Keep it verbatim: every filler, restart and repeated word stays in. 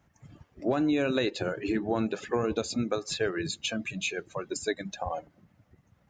One year later, he won the Florida Sunbelt Series championship for the second time.